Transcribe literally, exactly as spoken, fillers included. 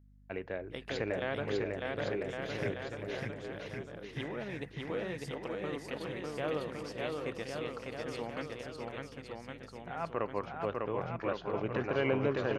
y tal. Excelente, claro, excelente, claro, excelente, claro, excelente, claro, excelente. Y bueno, y después decir otro juego que haya iniciado, iniciado, G T A cinco, G T A en su momento, en su momento, en su momento, en su momento. Ah, pero por supuesto, por supuesto, ¿viste el trailer del